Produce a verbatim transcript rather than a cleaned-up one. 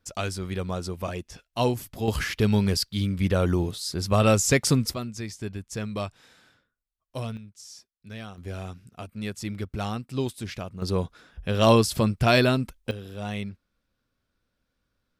Also wieder mal soweit. Aufbruchstimmung, es ging wieder los. Es war das sechsundzwanzigster Dezember und naja, wir hatten jetzt eben geplant loszustarten. Also raus von Thailand, rein